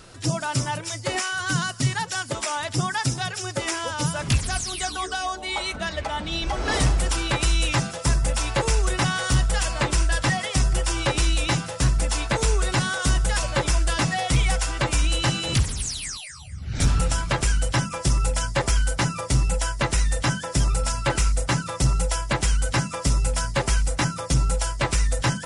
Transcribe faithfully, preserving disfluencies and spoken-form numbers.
थोड़ा नरम जिहा तेरा दा सुभाए थोड़ा गर्म जिहा गुस्सा कीता तू जदों दा ओदी गल दा नी मुंडा अख दी अख दी कूरना चलदा मुंडा तेरी अख दी अख दी कूरना चलदा मुंडा तेरी अख दी